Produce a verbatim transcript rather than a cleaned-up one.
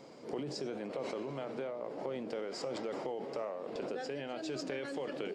polițiile din toată lumea de a cointeresa și de a coopta cetățenii în aceste eforturi.